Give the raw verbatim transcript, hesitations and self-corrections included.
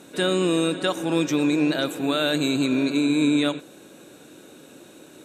تخرج من أفواههم إن